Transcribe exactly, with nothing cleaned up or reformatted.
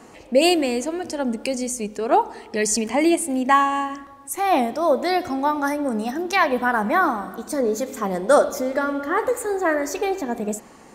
매일매일 선물처럼 느껴질 수 있도록 열심히 달리겠습니다. 새해에도 늘 건강과 행운이 함께하길 바라며 이천이십사 년도 즐거움 가득 선사하는 시그니처가 되겠습니다.